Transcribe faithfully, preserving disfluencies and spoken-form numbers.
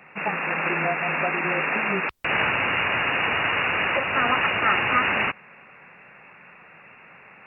ภาวะอากาศ